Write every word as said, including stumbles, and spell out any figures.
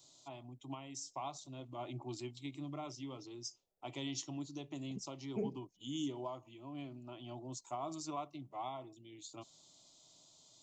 Ah, é muito mais fácil, né? Inclusive do que aqui no Brasil, às vezes. Aqui a gente fica muito dependente só de rodovia ou avião, em, em alguns casos, e lá tem vários meios de transporte.